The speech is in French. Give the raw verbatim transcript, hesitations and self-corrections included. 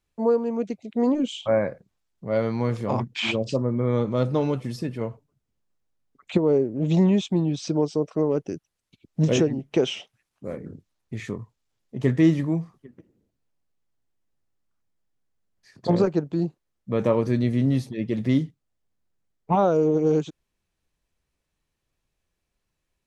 Moi, mémotechnique Minus. Ouais. Ouais, mais moi, j'ai en Ah, fait, genre ça, putain. ma- ma- maintenant, moi, tu le sais, tu vois. Ok, ouais. Vilnius Minus, c'est bon, c'est entré dans ma tête. Ouais, du- Lituanie, cash. ouais, c'est chaud. Et quel pays, du coup? Parce que Comme toi, ça, quel pays? bah, t'as retenu Vilnius, mais quel pays? Ah, euh,